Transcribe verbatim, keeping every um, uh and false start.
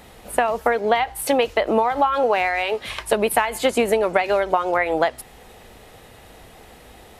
So for lips, to make it more long wearing, so besides just using a regular long wearing lip